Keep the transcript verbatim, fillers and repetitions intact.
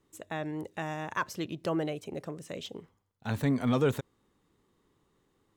um, uh, absolutely dominating the conversation. I think another thing